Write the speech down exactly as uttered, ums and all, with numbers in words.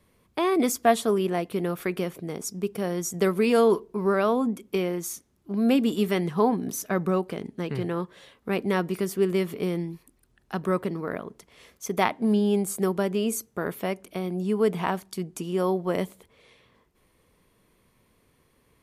And especially like, you know, forgiveness, because the real world is maybe even homes are broken, like, mm. you know, right now, because we live in a broken world. So that means nobody's perfect, and you would have to deal with